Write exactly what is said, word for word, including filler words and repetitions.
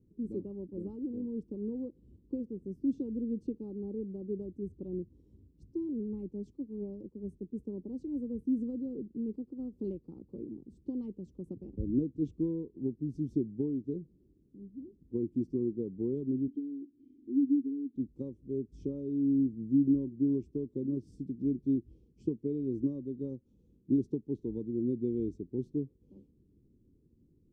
и се да во позадина има уште многу кои што се слушаат, други чекаат на ред да бидат испрани. Што е најтешко кога кога сте пиставо прашање за да се извади некаква флека ако има? Што најтешко се пере? Па најтешко во принцип се боите. Мхм. Кој ќе историја боја, меѓутоа ви другите работи, кафе, чај, вино, било што, кај нас сите клиенти што переле знаат дека ние сто проценти вадиме, не деветдесет проценти.